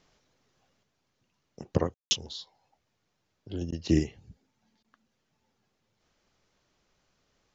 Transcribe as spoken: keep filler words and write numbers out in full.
Про космос для детей.